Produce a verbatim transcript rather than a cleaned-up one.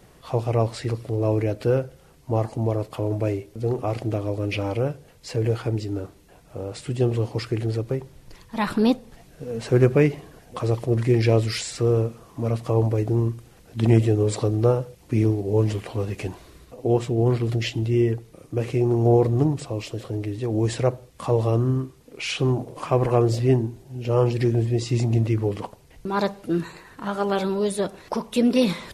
Халықаралық сыйлықтың лауреаты марқұм Марат Қабанбайдың артында қалған жары Сәуле Хамзина. Студиямызға қош келдіңіз, апай. Рахмет. Сәуле апай, қазақтың үлкен жазушысы Марат Қабанбайдың дүниеден озғанына биыл он жыл толады екен. Осы он жылдың ішінде Мәкеңнің орнының, мысалы үшін айтқан кезде, ойсырап қалғанын шын қабырғамызбен, жан жүрегімізбен сезінгендей болдық. Марат ағаларың өзі көктемде